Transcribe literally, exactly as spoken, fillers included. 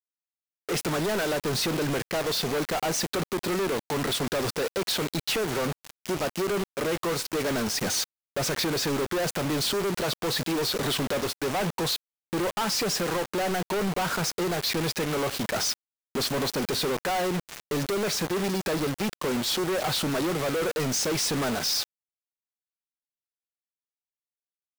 Esta mañana la atención del mercado se vuelca al sector petrolero con resultados de Exxon y Chevron que batieron récords de ganancias. Las acciones europeas también suben tras positivos resultados de bancos, pero Asia cerró plana con bajas en acciones tecnológicas. Los bonos del tesoro caen, el dólar se debilita y el Bitcoin sube a su mayor valor en seis semanas.